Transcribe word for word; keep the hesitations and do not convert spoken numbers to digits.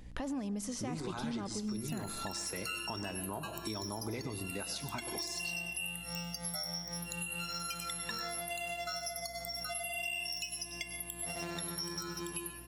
Presently, Missus Saxby came up with disponible en français, en allemand et en anglais dans une version raccourcie.